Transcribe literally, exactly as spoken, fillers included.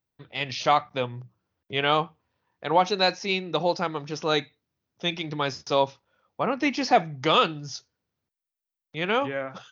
and shock them, you know? And watching that scene the whole time, I'm just like thinking to myself, why don't they just have guns? You know? Yeah.